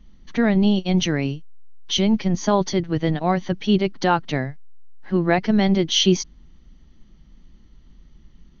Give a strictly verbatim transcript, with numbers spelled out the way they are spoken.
After a knee injury, Jin consulted with an orthopedic doctor, who recommended she